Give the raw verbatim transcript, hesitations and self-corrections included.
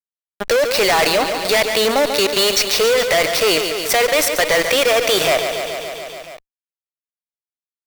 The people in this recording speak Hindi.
दो खिलाड़ियों या टीमों के बीच खेल दर खेल सर्विस बदलती रहती है।